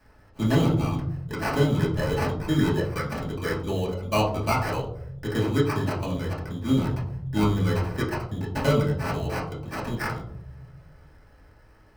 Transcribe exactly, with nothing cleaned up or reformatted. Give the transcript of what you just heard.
He may indeed explain that there is some period difference in the Great Lord about the battle, because riches are most convenient, being the most fixed and determinate source of distinction.